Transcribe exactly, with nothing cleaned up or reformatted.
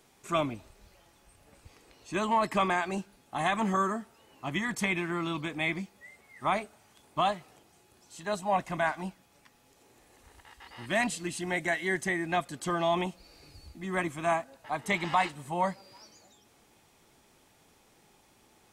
from me. She doesn't want to come at me. I haven't hurt her. I've irritated her a little bit, maybe, right? But she doesn't want to come at me. Eventually, she may get irritated enough to turn on me. Be ready for that. I've taken bites before.